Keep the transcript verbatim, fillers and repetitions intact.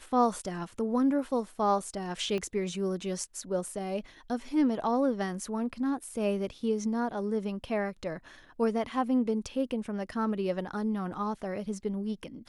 Falstaff, the wonderful Falstaff, Shakespeare's eulogists will say. Of him, at all events, one cannot say that he is not a living character, or that having been taken from the comedy of an unknown author, it has been weakened.